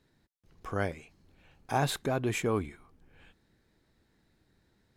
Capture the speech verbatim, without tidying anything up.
Pray. Ask God to show you.